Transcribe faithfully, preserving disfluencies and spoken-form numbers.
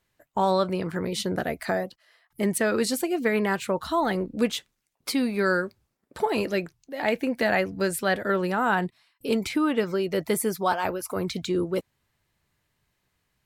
all of the information that I could. And so it was just like a very natural calling, which to your point, like I think that I was led early on intuitively that this is what I was going to do with